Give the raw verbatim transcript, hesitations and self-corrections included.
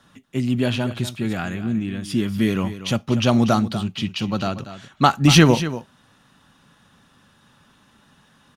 E gli piace anche spiegare, quindi sì, è vero, ci appoggiamo tanto su Ciccio Patato. Ma dicevo,